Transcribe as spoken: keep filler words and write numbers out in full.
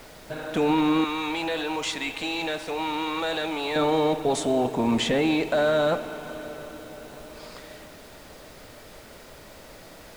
من المشركين ثم لم ينقصوكم شيئا